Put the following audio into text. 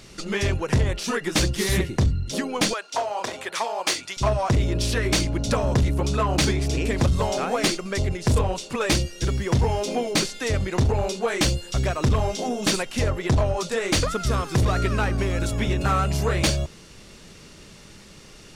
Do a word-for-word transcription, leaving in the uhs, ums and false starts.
The man with hair triggers again. You and what army could harm me? D R E and Shady with Doggy from Long Beach. They came a long way to making these songs play. It'll be a wrong move to stare me the wrong way. I got a long ooze and I carry it all day. Sometimes it's like a nightmare that's being Andre.